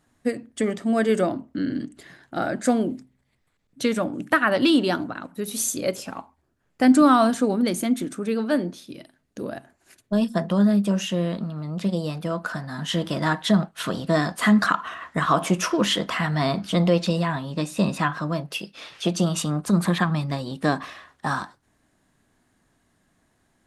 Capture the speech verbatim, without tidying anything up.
会就是通过这种嗯呃重这种大的力量吧，我就去协调。但重要的是，我们得先指出这个问题。对。所以很多的就是你们这个研究可能是给到政府一个参考，然后去促使他们针对这样一个现象和问题去进行政策上面的一个呃